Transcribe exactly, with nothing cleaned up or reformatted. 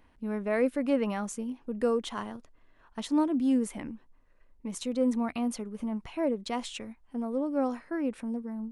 You are very forgiving, Elsie. But go, child. I shall not abuse him." Mister Dinsmore answered with an imperative gesture, and the little girl hurried from the room.